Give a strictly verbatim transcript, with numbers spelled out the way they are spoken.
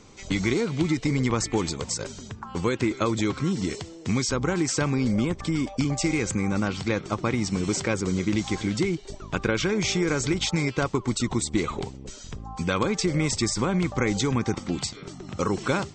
И грех будет ими не воспользоваться. В этой аудиокниге мы собрали самые меткие и интересные, на наш взгляд, афоризмы и высказывания великих людей, отражающие различные этапы пути к успеху. Давайте вместе с вами пройдем этот путь. Рука